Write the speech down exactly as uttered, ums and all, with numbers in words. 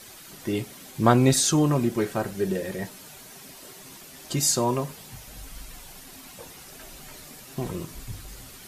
ma nessuno li puoi far vedere. Chi sono? Mm.